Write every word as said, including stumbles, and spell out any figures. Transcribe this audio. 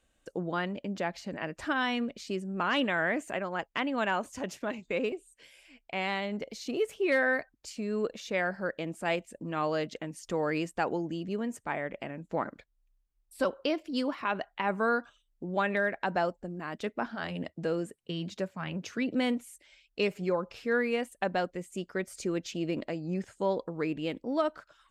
one injection at a time. She's my nurse. I don't let anyone else touch my face. And she's here to share her insights, knowledge, and stories that will leave you inspired and informed. So if you have ever wondered about the magic behind those age-defying treatments, if you're curious about the secrets to achieving a youthful, radiant look,